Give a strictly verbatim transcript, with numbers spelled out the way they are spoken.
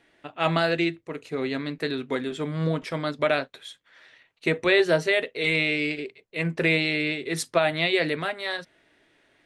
a Madrid porque obviamente los vuelos son mucho más baratos. ¿Qué puedes hacer? Eh, entre España y Alemania